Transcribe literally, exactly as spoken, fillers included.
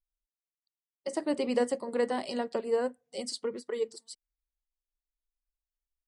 Esta creatividad se concreta en la actualidad en sus propios proyectos musicales.